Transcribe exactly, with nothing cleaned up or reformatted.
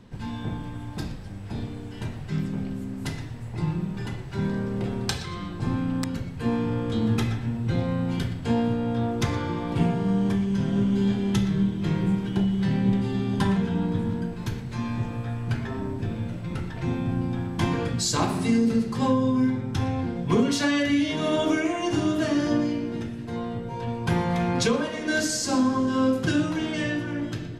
Soft field of clover, moon shining over the valley, joining the song of the river